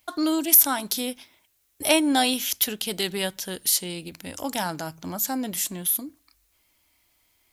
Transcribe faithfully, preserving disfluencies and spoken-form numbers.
Nuri sanki en naif Türk edebiyatı şeyi gibi. O geldi aklıma. Sen ne düşünüyorsun?